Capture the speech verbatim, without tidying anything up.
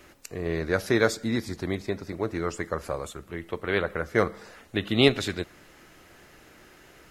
eh, de aceras y diecisiete mil ciento cincuenta y dos de calzadas. El proyecto prevé la creación de quinientos setenta